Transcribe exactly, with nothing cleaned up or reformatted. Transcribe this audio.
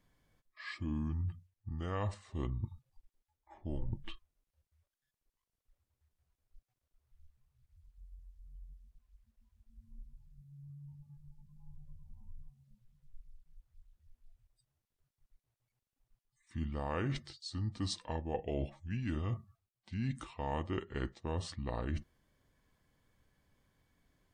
schön nerven. Punkt. Vielleicht sind es aber auch wir, die gerade etwas leicht